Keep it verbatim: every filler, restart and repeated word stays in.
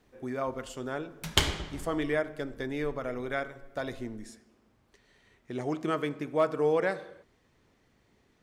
cuidado personal y familiar que han tenido para lograr tales índices. En las últimas veinticuatro horas